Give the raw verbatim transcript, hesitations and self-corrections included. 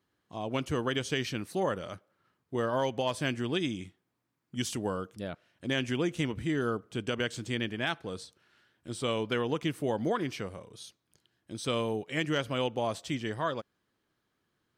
uh, went to a radio station in Florida where our old boss, Andrew Lee, used to work. Yeah. And Andrew Lee came up here to W X N T in Indianapolis. And so they were looking for a morning show host. And so Andrew asked my old boss, T J Hart, like,